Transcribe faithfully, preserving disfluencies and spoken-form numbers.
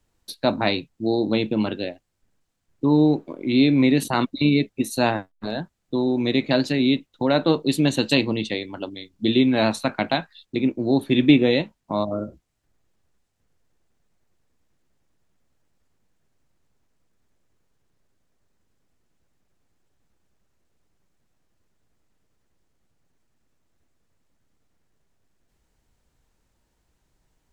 उसका भाई वो वहीं पे मर गया। तो ये मेरे सामने ये किस्सा है। तो मेरे ख्याल से ये थोड़ा तो इसमें सच्चाई होनी चाहिए, मतलब मैं बिल्ली ने रास्ता काटा लेकिन वो फिर भी गए। और